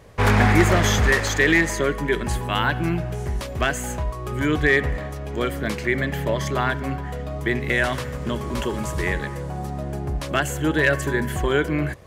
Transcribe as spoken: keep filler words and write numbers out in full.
An dieser Stelle sollten wir uns fragen, was würde Wolfgang Clement vorschlagen, wenn er noch unter uns wäre? Was würde er zu den Folgen